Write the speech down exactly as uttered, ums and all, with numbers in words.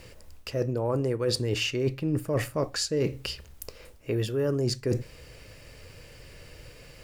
Kidding on, he wasn't shaking for fuck's sake. He was wearing his good